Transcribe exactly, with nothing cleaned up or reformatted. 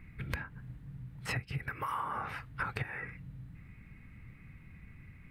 taking them off. Okay.